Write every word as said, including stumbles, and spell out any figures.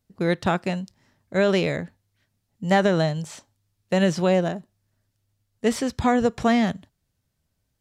We were talking earlier, Netherlands, Venezuela. This is part of the plan.